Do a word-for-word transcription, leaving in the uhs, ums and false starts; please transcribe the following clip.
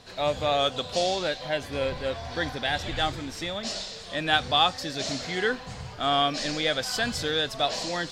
of uh, the pole that has the, the brings the basket down from the ceiling. In that box is a computer, um, and we have a sensor that's about four inches